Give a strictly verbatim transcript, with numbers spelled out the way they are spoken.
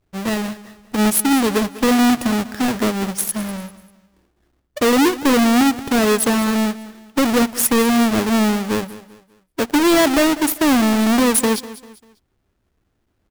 ddala emisinde gya kilomita mukaaga buli ssaawa. Olunaku lwonna okutwaliza wamu lujja kusiiba nga lunyuvu okuviira ddala ku ssaawa mwenda ez'ekiro.